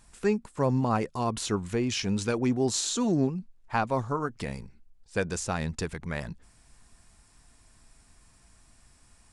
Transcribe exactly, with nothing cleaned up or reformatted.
"Think from my observations that we will soon have a hurricane," said the scientific man.